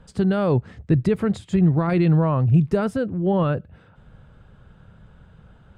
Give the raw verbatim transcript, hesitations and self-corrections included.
to know the difference between right and wrong. He doesn't want